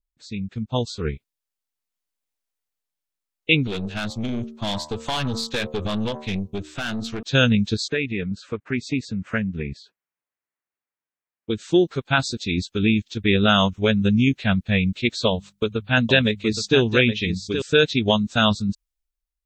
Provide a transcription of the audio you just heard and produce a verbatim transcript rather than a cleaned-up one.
Vaccine compulsory. England has moved past the final step of unlocking, with fans returning to stadiums for pre-season friendlies. With full capacities believed to be allowed when the new campaign kicks off, but the pandemic is still raging, with thirty-one thousand